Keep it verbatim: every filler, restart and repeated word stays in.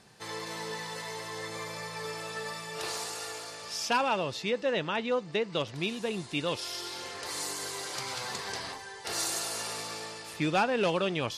Sábado siete de mayo de dos mil veintidós. Ciudad de Logroño,